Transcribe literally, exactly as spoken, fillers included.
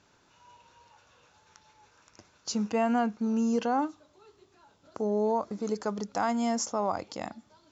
чемпионат мира по великобритания словакия